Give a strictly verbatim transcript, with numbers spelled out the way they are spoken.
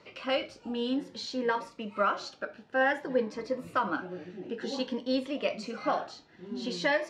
Coat means she loves to be brushed but prefers the winter to the summer because she can easily get too hot. She shows